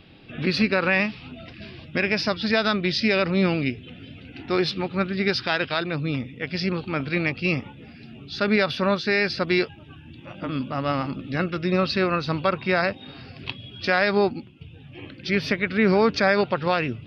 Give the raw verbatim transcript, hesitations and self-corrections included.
BC कर रहे हैं। मेरे ख्याल सबसे ज़्यादा बीसी अगर हुई होंगी तो इस मुख्यमंत्री जी के इस कार्यकाल में हुई हैं या किसी मुख्यमंत्री ने की हैं। सभी अफसरों से, सभी जनप्रतिनिधियों से उन्होंने संपर्क किया है, चाहे वो चीफ सेक्रेटरी हो, चाहे वो पटवारी हो।